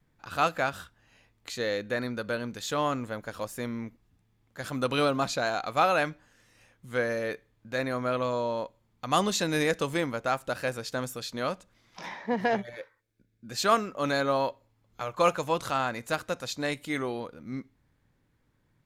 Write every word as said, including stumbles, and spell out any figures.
אחר כך, כשדני מדבר עם דשון, והם ככה עושים, ככה מדברים על מה שעבר להם, ודני אומר לו, אמרנו שנהיה טובים, ואתה אהבת אחרי זה שתים עשרה שניות. דשון עונה לו, אבל כל הכבוד לך, ניצחת את השני, כאילו,